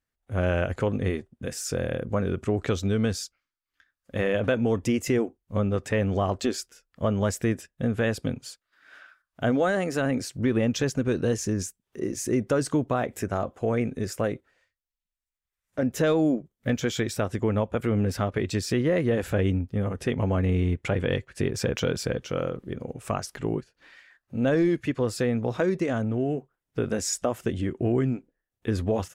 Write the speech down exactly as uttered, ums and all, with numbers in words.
uh, according to this uh, one of the brokers, Numis, uh, a bit more detail on their ten largest unlisted investments. And one of the things I think is really interesting about this is, is it does go back to that point. It's like, until interest rates started going up, everyone was happy to just say, yeah, yeah, fine, you know, take my money, private equity, et cetera, et cetera, you know, fast growth. Now people are saying, well, how do I know that this stuff that you own is worth